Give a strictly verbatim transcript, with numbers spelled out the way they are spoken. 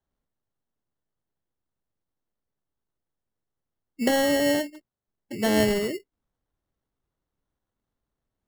bơ bơ